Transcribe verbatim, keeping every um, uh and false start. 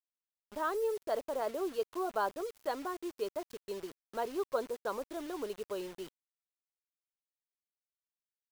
ధాన్యం సరఫరాలో ఎక్కువ భాగం సంభాజీ చేత చిక్కింది మరియు కొంత సముద్రంలో మునిగిపోయింది.